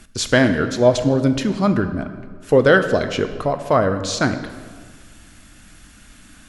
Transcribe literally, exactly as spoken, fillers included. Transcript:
The Spaniards lost more than two hundred men, for their flagship caught fire and sank.